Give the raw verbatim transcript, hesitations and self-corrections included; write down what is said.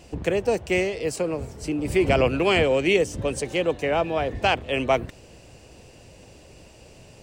Lo concreto es que eso nos significa los nueve o diez consejeros que vamos a estar en banca.